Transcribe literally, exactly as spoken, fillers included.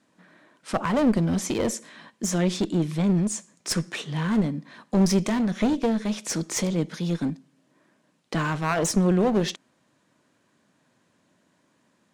Vor allem genoss sie es, solche Events zu planen, um sie dann regelrecht zu zelebrieren. Da war es nur logisch,